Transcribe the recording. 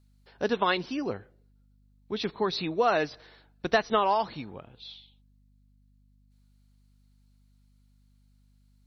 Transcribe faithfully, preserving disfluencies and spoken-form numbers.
a divine healer, which of course he was, but that's not all he was.